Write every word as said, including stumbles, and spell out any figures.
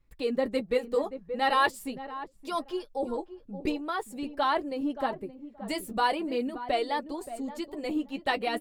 ਕੇਂਦਰ ਦੇ ਬਿੱਲ ਤੋਂ ਨਾਰਾਜ਼ ਸੀ ਕਿਉਂਕਿ ਉਹ ਬੀਮਾ ਸਵੀਕਾਰ ਨਹੀਂ ਕਰਦੇ ਜਿਸ ਬਾਰੇ ਮੈਨੂੰ ਪਹਿਲਾਂ ਤੋਂ ਸੂਚਿਤ ਨਹੀਂ ਕੀਤਾ ਗਿਆ ਸੀ।